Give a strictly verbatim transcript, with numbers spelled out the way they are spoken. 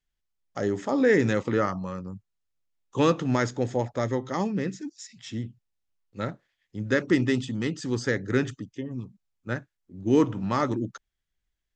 Aí eu falei, né? Eu falei, ah, mano, quanto mais confortável o carro, menos você vai sentir, né? Independentemente se você é grande, pequeno, né? Gordo, magro,